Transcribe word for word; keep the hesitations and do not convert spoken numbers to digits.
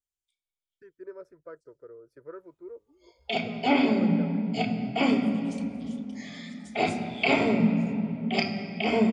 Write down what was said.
Sí, tiene más impacto, pero si fuera el futuro, todo va en cambio.